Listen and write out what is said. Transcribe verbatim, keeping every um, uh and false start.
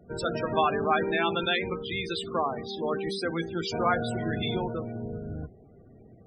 Touch her body right now in the name of Jesus Christ. Lord, you said with your stripes we are healed.